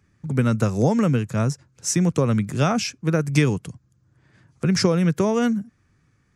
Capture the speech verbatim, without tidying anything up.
בין הדרום למרכז, לשים אותו על המגרש ולאתגר אותו. אבל אם שואלים את אורן,